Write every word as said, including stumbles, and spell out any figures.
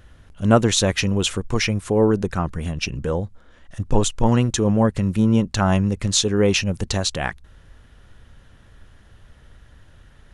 Another section was for pushing forward the comprehension bill and postponing to a more convenient time the consideration of the Test Act.